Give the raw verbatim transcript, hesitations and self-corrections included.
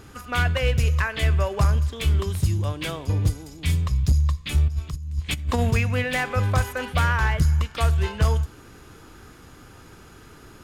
My baby, I never want to lose you, oh no. We will never fuss and fight because we know